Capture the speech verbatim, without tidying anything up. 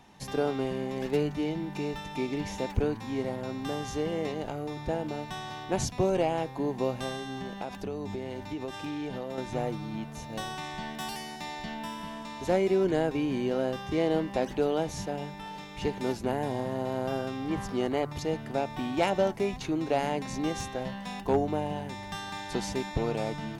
Stromy vidím kytky, když se prodírám mezi autama. Na sporáku oheň a v troubě divokýho zajíce. Zajdu na výlet jenom tak do lesa, všechno znám, nic mě nepřekvapí. Já velkej čundrák z města, koumák, co si poradí.